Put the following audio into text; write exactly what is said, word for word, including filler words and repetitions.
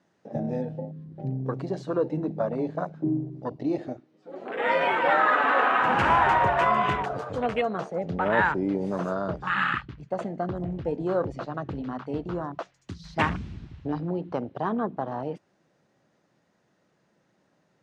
¿Entender? Porque ella solo atiende pareja o trieja. Yo no quiero más, ¿eh? No, sí, uno más. Ah, estás entrando en un periodo que se llama climaterio. Ya. ¿No es muy temprano para eso?